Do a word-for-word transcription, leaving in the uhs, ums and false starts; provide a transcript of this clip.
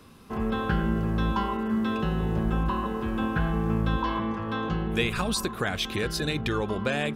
They house the crash kits in a durable bag